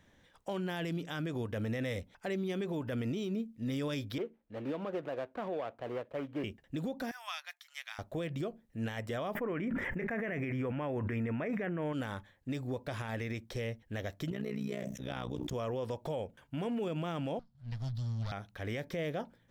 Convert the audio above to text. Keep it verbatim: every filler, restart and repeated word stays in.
Ona arĩmi a mĩgũnda mĩnene, arĩmi a mĩgũnda mĩnini nĩo aingĩ na nĩo magethaga kahũa karĩa kaingĩ. Nĩguo kahũa gakinye ga kwendio na nja wa bũrũri nĩ kageragĩrio maũndũ-inĩ maigana ũna nĩguo kaharĩrĩke na gakinyanĩrie ga gũtwarwo thoko. Mamwe mamo nĩ gũthura karĩa kega,